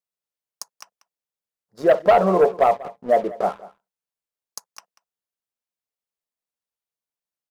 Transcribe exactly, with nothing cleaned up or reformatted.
Ji apar noluoro pap nyadi pa.